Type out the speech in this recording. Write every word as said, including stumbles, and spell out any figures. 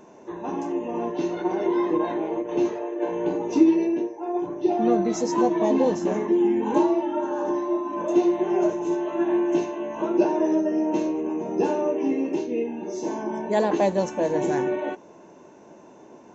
No, this is not palace. Huh? Yalah, pedals, pedals. Huh?